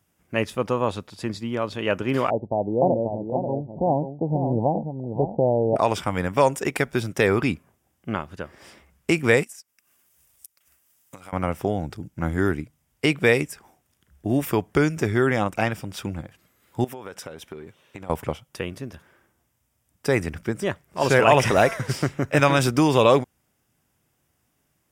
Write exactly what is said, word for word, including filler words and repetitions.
Nee, wat dat was het. Sinds die hadden ze ja, drie nul uit op H B N. Alles gaan winnen. Want ik heb dus een theorie. Nou, vertel. Ik weet... Dan gaan we naar de volgende toe. Naar Hurley. Ik weet hoeveel punten Hurley aan het einde van het seizoen heeft. Hoeveel wedstrijden speel je in de hoofdklasse? tweeëntwintig. tweeëntwintig punten. Ja, alles gelijk. Alles gelijk. En dan is het doel zal ook...